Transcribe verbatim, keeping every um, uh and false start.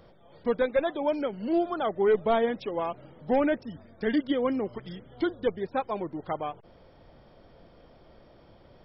To dangane da wannan mu muna goyon bayan cewa gwamnati ta rige wannan kuɗi tun da bai saba ma doka ba.